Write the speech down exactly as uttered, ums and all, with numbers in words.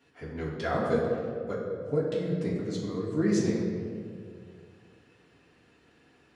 I have no doubt of it, but what do you think of his mode of reasoning?